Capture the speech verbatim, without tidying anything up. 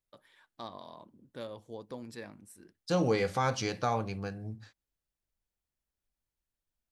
呃的活动这样子。这我也发觉到你们